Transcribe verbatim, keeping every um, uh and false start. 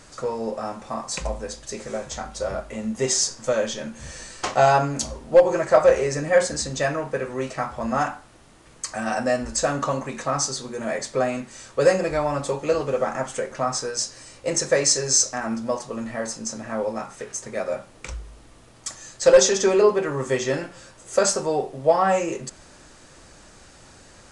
um, parts of this particular chapter in this version. Um, what we're going to cover is inheritance in general, a bit of a recap on that. Uh, and then the term concrete classes we're going to explain. We're then going to go on and talk a little bit about abstract classes, interfaces, and multiple inheritance and how all that fits together. So let's just do a little bit of revision. First of all, why